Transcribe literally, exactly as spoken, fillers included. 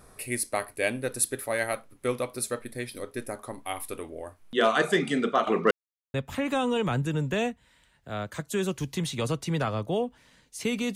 case back then that the Spitfire had built up this reputation, or did that come after the war? Yeah, I think in the Battle of Britain. 팔 강을 만드는데 각 조에서 두 팀씩 여섯 팀이 나가고 세계